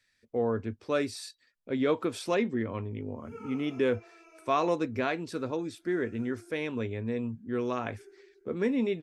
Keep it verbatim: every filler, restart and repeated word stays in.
or to place a yoke of slavery on anyone. You need to follow the guidance of the Holy Spirit in your family and in your life. But many need